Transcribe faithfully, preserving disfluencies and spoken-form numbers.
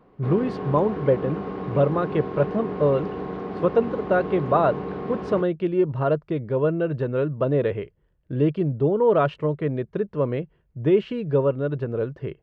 Louis Mountbatten, Burma के प्रथम earl, स्वतंत्रता के बाद कुछ समय के लिए भारत के गवर्नर जनरल बने रहे, लेकिन दोनों राष्ट्रों के नेतृत्व में देशी गवर्नर जनरल थे।